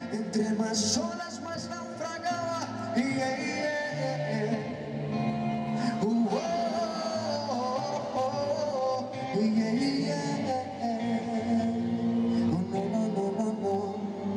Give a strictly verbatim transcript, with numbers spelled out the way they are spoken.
Entre más olas más naufragaba. Yeah, yeah, yeah. Uh, oh, oh, oh, yeah, yeah.